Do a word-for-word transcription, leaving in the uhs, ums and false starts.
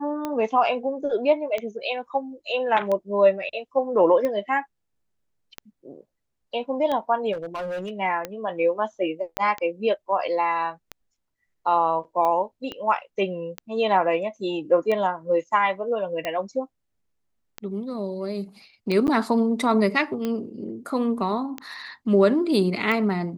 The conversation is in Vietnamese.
Ừ, về sau em cũng tự biết, nhưng mà thực sự em không em là một người mà em không đổ lỗi cho người khác. Em không biết là quan điểm của mọi người như nào, nhưng mà nếu mà xảy ra cái việc gọi là ờ, có bị ngoại tình hay như nào đấy nhá, thì đầu tiên là người sai vẫn luôn là người đàn ông trước. Đúng rồi. Nếu mà không cho người khác, không có muốn thì ai mà